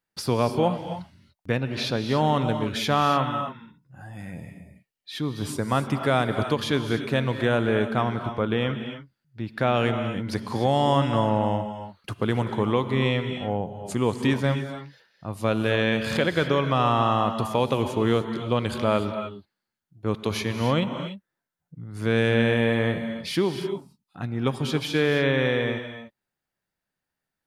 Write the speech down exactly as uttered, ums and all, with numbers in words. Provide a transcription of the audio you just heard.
בשורה פה, בין רישיון למרשם, שוב, זה סמנטיקה, אני בטוח שזה כן נוגע לכמה מטופלים, בעיקר אם, אם זה קרון או מטופלים אונקולוגיים או אפילו אוטיזם, אבל uh, חלק גדול מהתופעות הרפואיות לא נכלל באותו שינוי, ושוב, אני לא חושב ש...